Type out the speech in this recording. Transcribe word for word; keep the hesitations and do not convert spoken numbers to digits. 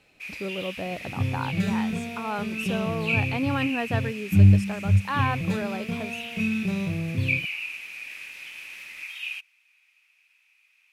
to a little bit about that. Yes. Um, so anyone who has ever used like the Starbucks app or like has